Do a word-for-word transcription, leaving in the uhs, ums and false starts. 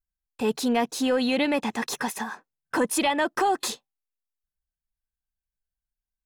敵が気を緩めた時こそこちらの好機。